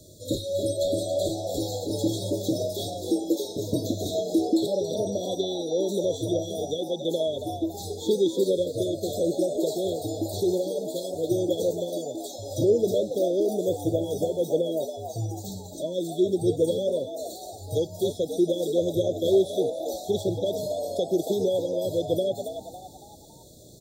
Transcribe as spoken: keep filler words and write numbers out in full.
ओम नमः शिवाय, जय बद्रीनाथ। शिव शिव रहते तो संकट कटे, शिवराम सा भजो बारंबार। मूल मंत्र ओम नमः शिवाय, जय बद्रीनाथ। आज दिन बुधवार इकतीस अक्टूबर दो हजार तेईस कृष्ण पक्ष चतुर्थी में बाबा बद्रीनाथ